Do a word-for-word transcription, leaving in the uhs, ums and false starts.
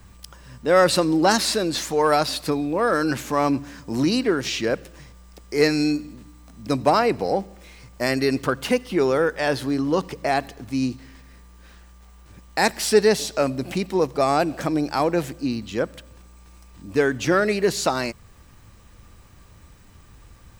There are some lessons for us to learn from leadership in the Bible, and in particular, as we look at the exodus of the people of God coming out of Egypt, their journey to Sinai,